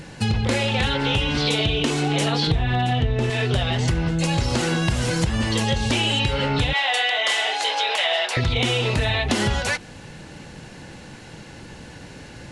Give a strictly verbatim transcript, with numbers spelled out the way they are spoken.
Break out these chains and I'll shatter glass just to see you again, since you never came back.